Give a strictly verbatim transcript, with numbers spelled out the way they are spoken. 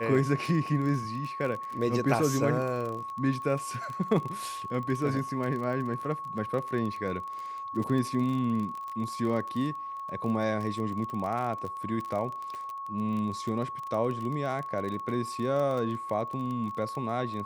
coisa que, que não existe, cara. Meditação. É mais... Meditação. É uma pessoa assim mais, mais, mais, pra, mais pra frente, cara. Eu conheci um, um senhor aqui, é como é a região de muito mata, frio e tal, um senhor no hospital de Lumiar, cara. Ele parecia, de fato, um personagem,